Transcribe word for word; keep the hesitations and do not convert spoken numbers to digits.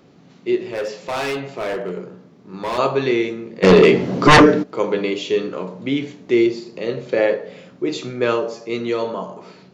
It has fine fibre, marbling and a good combination of beef taste and fat which melts in your mouth.